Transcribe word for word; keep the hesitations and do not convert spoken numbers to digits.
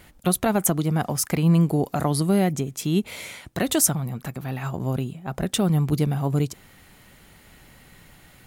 Rozprávať sa budeme o skríningu rozvoja detí. Prečo sa o ňom tak veľa hovorí a prečo o ňom budeme hovoriť?